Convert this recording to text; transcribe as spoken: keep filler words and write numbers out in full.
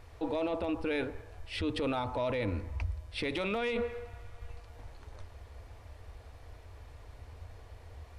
গণতন্ত্রের সূচনা করেন। সেজন্যই